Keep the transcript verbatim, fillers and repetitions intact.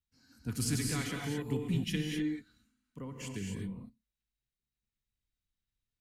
Tak to si říkáš jako do píči, proč ty vole?